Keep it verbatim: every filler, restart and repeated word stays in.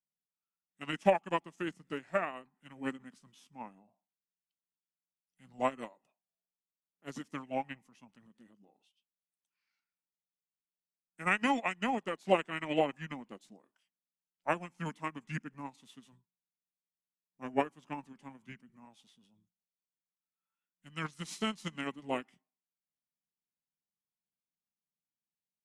And they talk about the faith that they had in a way that makes them smile and light up, as if they're longing for something that they had lost. And I know, I know what that's like, and I know a lot of you know what that's like. I went through a time of deep agnosticism. My wife has gone through a time of deep agnosticism. And there's this sense in there that, like,